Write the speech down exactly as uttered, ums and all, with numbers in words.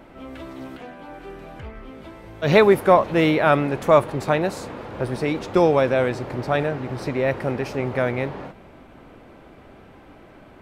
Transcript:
Here we've got the, um, the twelve containers. As we see, each doorway there is a container. You can see the air conditioning going in.